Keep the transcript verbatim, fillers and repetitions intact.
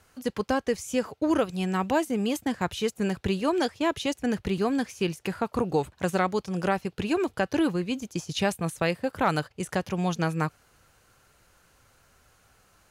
Депутаты всех уровней на базе местных общественных приемных и общественных приемных сельских округов. Разработан график приемов, который вы видите сейчас на своих экранах, из которого можно ознакомиться